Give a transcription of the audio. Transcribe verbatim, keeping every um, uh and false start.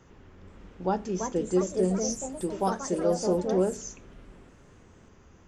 What is the distance to Fort Siloso Tours?